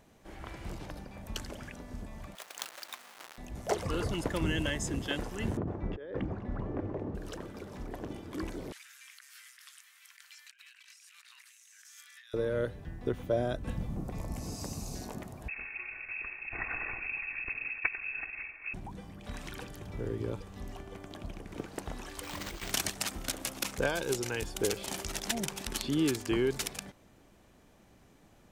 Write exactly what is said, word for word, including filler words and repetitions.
So this one's coming in nice and gently. Okay. They are. They're fat. There we go. That is a nice fish. Jeez, dude.